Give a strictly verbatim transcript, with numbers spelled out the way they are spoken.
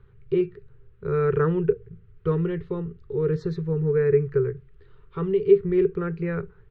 एक round dominant form और recessive form हो गया रिंग कलर्ड। हमने एक मेल प्लांट लिया